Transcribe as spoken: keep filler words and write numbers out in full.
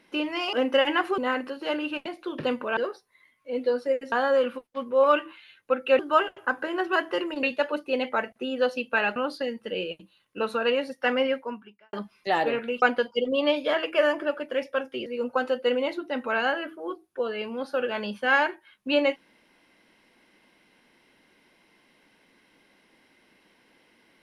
tiene, entrena fútbol, entonces ya le dije, es tu temporada, entonces nada del fútbol, porque el fútbol apenas va a terminar, ahorita pues tiene partidos y para nosotros entre los horarios está medio complicado. Claro. Pero en cuanto termine, ya le quedan creo que tres partidos, digo, en cuanto termine su temporada de fútbol, podemos organizar, viene